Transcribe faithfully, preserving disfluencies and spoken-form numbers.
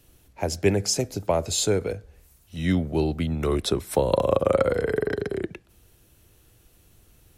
has been accepted by the server, you will be notified.